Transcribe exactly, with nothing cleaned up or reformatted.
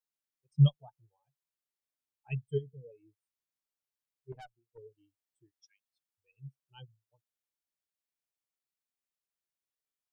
it's not black and white. I do believe we have the ability to change human beings, and I want